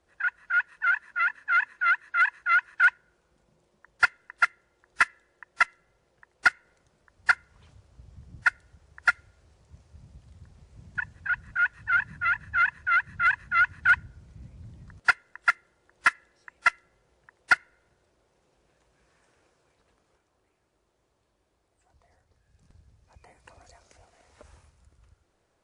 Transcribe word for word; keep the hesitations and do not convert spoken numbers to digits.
Not there, come on down, down there.